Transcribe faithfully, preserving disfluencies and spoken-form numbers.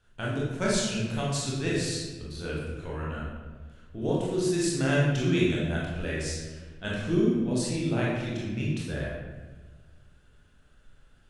"And the question comes to this," observed the coroner. "What was this man doing in that place, and who was he likely to meet there?"